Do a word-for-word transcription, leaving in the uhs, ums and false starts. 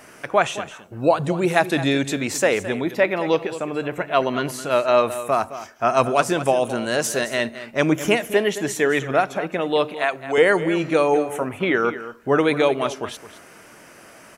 A question, what do we have to do to be saved? And we've taken a look at some of the different elements of, uh, of what's involved in this, and, and, and we can't finish the series without taking a look at where we go from here. Where do we go once we're saved?